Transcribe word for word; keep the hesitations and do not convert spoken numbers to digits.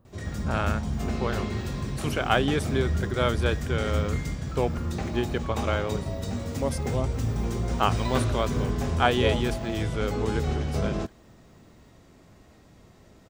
А, не понял. Слушай, а если тогда взять э, топ, где тебе понравилось? Москва. А, ну Москва топ. А я, если из более провинциальных?